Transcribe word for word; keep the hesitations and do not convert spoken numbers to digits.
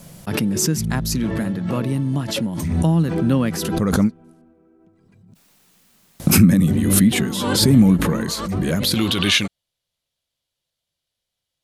Parking assist, absolute branded body and much more. All at no extra. Many new features, same old price. The Absolute Edition.